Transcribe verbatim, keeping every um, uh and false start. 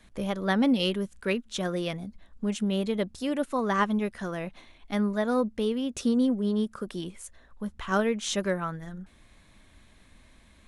They had lemonade with grape jelly in it, which made it a beautiful lavender color, and little baby teeny weeny cookies with powdered sugar on them.